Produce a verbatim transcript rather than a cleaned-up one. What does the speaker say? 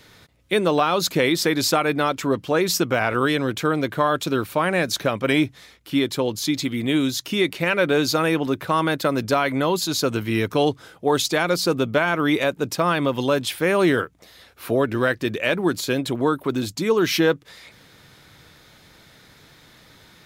In the Laus case, they decided not to replace the battery and return the car to their finance company. Kia told C T V News Kia Canada is unable to comment on the diagnosis of the vehicle or status of the battery at the time of alleged failure. Ford directed Edwardson to work with his dealership